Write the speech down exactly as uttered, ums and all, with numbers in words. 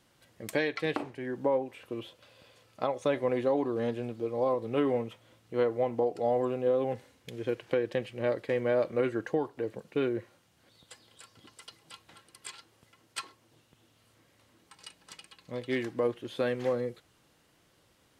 And pay attention to your bolts, because I don't think on these older engines, but a lot of the new ones, you have one bolt longer than the other one. You just have to pay attention to how it came out, and those are torqued different too. I think these are both the same length.